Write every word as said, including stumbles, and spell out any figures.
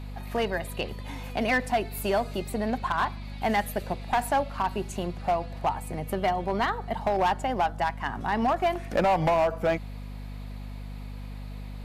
Flavor Escape. An airtight seal keeps it in the pot, and that's the Capresso Coffee Team Pro Plus, and it's available now at whole latte love dot com. I'm Morgan. And I'm Mark. Thank you.